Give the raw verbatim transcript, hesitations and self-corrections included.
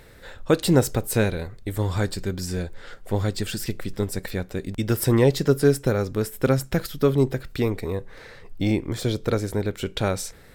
Chodźcie na spacery i wąchajcie te bzy, wąchajcie wszystkie kwitnące kwiaty i doceniajcie to, co jest teraz, bo jest teraz tak cudownie i tak pięknie i myślę, że teraz jest najlepszy czas,